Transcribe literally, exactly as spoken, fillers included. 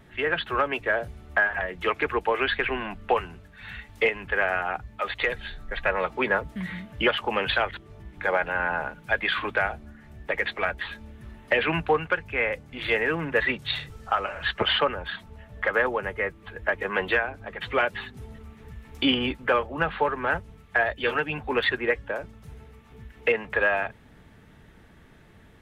Fira gastronòmica, eh, jo el que proposo és que és un pont entre els xefs que estan a la cuina uh-huh. i els comensals que van a, a disfrutar d'aquests plats. És un pont perquè genera un desig a les persones que veuen aquest, aquest menjar, aquests plats, i d'alguna forma eh, hi ha una vinculació directa entre